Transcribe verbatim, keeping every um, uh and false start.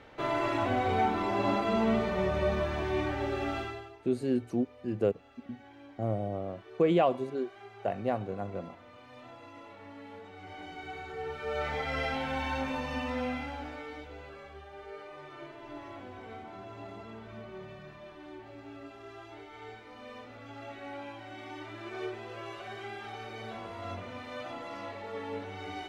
就是竹子的呃辉耀，就是闪亮的那个嘛。